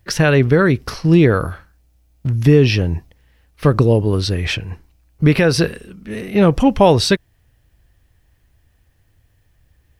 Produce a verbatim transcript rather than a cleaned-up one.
had a very clear vision for globalization. Because, you know, Pope Paul the Sixth